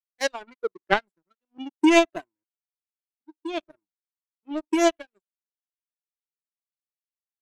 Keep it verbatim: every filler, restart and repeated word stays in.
Έλα, μην το τι κάνεις. Μου λέει, τι έκανε. Τι έκανε. Μου λέει, τι έκανε.